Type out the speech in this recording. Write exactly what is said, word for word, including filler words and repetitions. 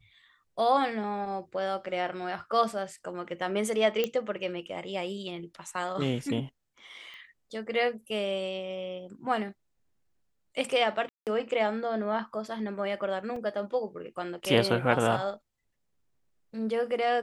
O no puedo crear nuevas cosas, como que también sería triste porque me quedaría ahí en el pasado. Sí, sí. Yo creo que, bueno, es que aparte que voy creando nuevas cosas no me voy a acordar nunca tampoco, porque cuando Sí, quede en eso es el verdad. pasado, yo creo